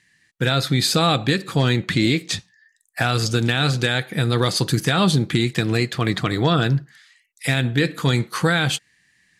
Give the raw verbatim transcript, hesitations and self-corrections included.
But as we saw, Bitcoin peaked as the NASDAQ and the Russell two thousand peaked in late twenty twenty-one, and Bitcoin crashed